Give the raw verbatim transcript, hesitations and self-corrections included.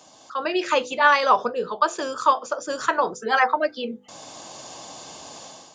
เขาไม่มีใครคิดอะไรหรอกคนอื่นเขาก็ซื้อเขาซื้อขนมซื้ออะไรเข้ามากิน